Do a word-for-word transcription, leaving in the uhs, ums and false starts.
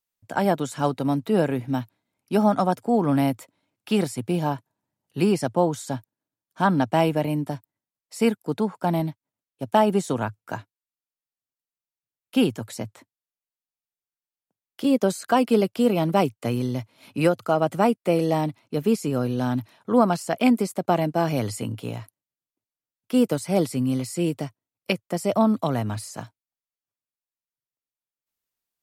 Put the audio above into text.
ajatushautomon työryhmä, johon ovat kuuluneet Kirsi Piha, Liisa Poussa, Hanna Päivärinta, Sirkku Tuhkanen ja Päivi Surakka. Kiitokset. Kiitos kaikille kirjan väittäjille, jotka ovat väitteillään ja visioillaan luomassa entistä parempaa Helsinkiä. Kiitos Helsingille siitä, että se on olemassa.